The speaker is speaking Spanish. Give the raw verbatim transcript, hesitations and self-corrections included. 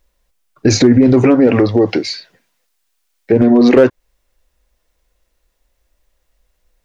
Estoy viendo flamear los botes. Tenemos racha.